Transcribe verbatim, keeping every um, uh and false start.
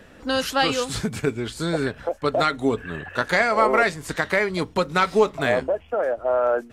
Ну, свою. Что, что, что, подноготную. Какая вам разница, какая у нее подноготная? Большая.